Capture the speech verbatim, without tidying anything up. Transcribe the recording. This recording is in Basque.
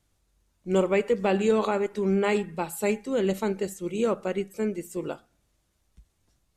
Norbaitek baliogabetu nahi bazaitu elefante zuria oparitzen dizula.